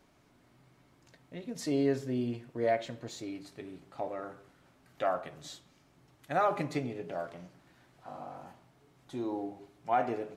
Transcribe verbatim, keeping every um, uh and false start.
And you can see as the reaction proceeds, the color darkens. And that'll continue to darken uh, to, well, I did it